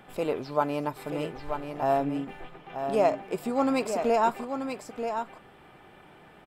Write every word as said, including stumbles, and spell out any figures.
feel it was runny enough for me. Runny enough um, for me. Um, yeah, if you want to mix yeah, a glitter, if you want to mix a glitter.